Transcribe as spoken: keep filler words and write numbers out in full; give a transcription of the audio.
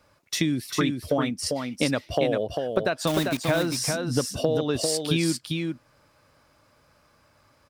two, three, two, points, three points in a poll, in a poll. But that's only, but that's because, only because the poll the is poll skewed, is skewed